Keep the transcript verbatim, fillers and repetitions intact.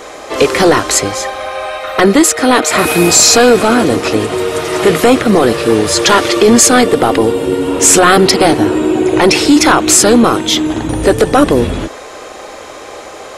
it collapses. And this collapse happens so violently that vapor molecules trapped inside the bubble slam together and heat up so much that the bubble